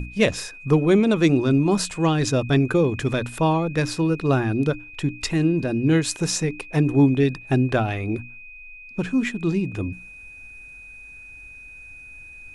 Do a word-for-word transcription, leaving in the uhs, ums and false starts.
Yes, the women of England must rise up and go to that far desolate land to tend and nurse the sick and wounded and dying. But who should lead them?